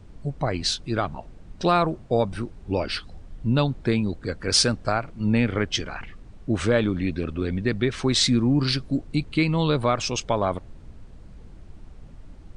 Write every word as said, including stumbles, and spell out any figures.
o país irá mal. Claro, óbvio, lógico. Não tenho o que acrescentar nem retirar. O velho líder do M D B foi cirúrgico e quem não levar suas palavras